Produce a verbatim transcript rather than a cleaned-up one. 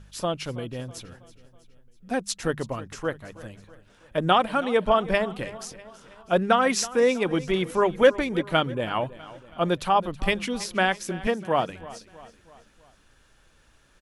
Sancho made answer, "That's trick upon trick, I think, and not honey upon pancakes. A nice thing it would be for a whipping to come now, on the top of pinchers, smacks, and pin proddings."